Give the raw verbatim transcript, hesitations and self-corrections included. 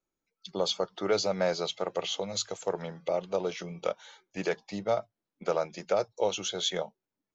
Les factures emeses per persones que formin part de la junta directiva de l'entitat o associació.